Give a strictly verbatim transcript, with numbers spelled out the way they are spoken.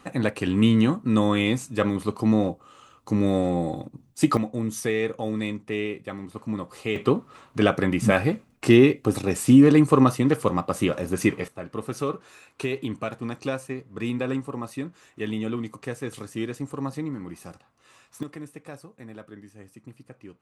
en la que el niño no es, llamémoslo como, como, sí, como un ser o un ente, llamémoslo como un objeto del aprendizaje que pues recibe la información de forma pasiva. Es decir, está el profesor que imparte una clase, brinda la información y el niño lo único que hace es recibir esa información y memorizarla. Sino que en este caso, en el aprendizaje significativo,